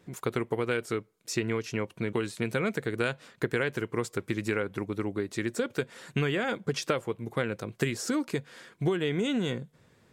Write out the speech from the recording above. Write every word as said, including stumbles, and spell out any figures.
в которую попадаются все не очень опытные пользователи интернета, когда копирайтеры просто передирают друг у друга эти рецепты. Но я, почитав вот буквально там три ссылки, более-менее